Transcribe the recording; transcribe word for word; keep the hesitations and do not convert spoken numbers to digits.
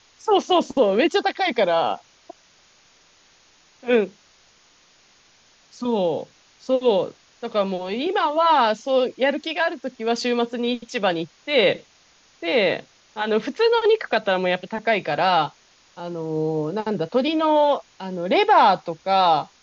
そうそうそう、めっちゃ高いから、うん。そう、そう。だからもう今は、そう、やる気があるときは週末に市場に行って、で、あの、普通のお肉買ったらもうやっぱ高いから、あのーなんだ、鶏の、あの、レバーとか、